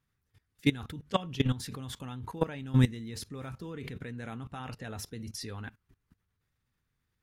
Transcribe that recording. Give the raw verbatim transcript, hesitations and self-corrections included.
Fino a tutt'oggi non si conoscono ancora i nomi degli esploratori che prenderanno parte alla spedizione.